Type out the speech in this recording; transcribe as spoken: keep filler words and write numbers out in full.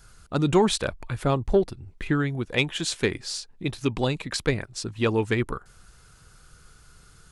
On the doorstep I found Polton peering with anxious face into the blank expanse of yellow vapor.